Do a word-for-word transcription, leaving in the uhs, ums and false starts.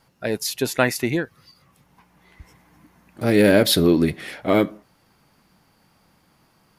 it's just nice to hear. Oh, yeah, absolutely. Uh,